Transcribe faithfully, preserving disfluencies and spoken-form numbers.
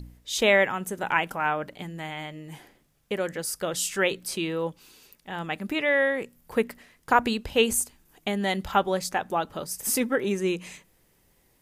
share it onto the iCloud, and then it'll just go straight to uh, my computer, quick copy, paste, and then publish that blog post. Super easy.